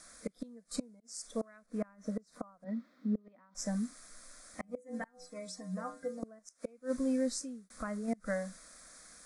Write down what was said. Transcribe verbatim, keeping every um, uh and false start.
The king of Tunis tore out the eyes of his father, Muley Assem, and his ambassadors have not been the less favourably received by the emperor.